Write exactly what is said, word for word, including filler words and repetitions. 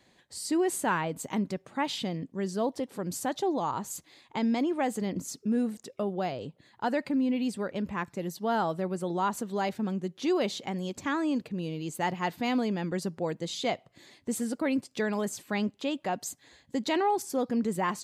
Suicides and depression resulted from such a loss, and many residents moved away. Other communities were impacted as well. There was a loss of life among the Jewish and the Italian communities that had family members aboard the ship. This is according to journalist Frank Jacobs. The general Slocum disaster